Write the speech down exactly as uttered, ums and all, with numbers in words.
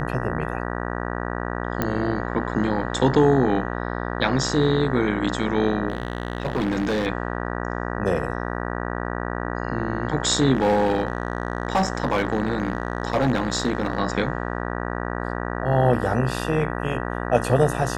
됩니다. 오, 그렇군요. 저도 양식을 위주로 하고 있는데 네. 음, 혹시 뭐 파스타 말고는 다른 양식은 안 하세요? 어, 양식이, 아, 저는 사실